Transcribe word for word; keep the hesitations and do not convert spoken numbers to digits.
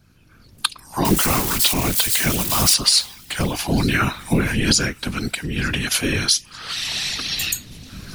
Ronco resides in Calabasas, California, where he is active in community affairs.